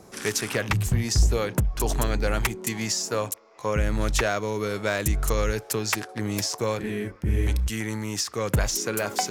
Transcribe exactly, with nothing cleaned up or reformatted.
به چکرلیک فریستایل تخممه دارم هیت دیویستا کار ما جوابه ولی کار تو زیقی میسکال میگیری میسکال دست لفظ